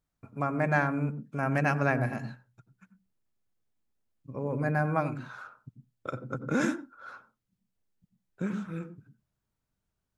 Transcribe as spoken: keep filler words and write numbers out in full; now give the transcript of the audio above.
มาแม่น้ำน้ำแม่น้ำอะไรนะฮะโอ้แม่น้ำวัง